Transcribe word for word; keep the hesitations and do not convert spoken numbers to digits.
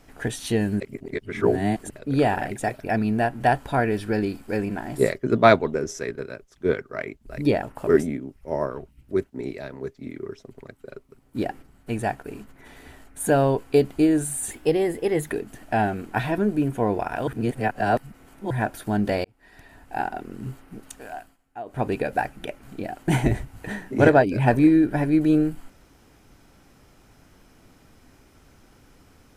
Christian. Yeah, exactly. I mean, that, that part is really, really nice. Yeah, because the Bible does say that that's good, right? Like, yeah, of course. Where you are with me, I'm with you, or something like that. Yeah, exactly. So it is, it is, it is good. Um, I haven't been for a while. Yeah, perhaps one day, um, I'll probably go back again. Yeah. What yeah, about you? Have you, have you been?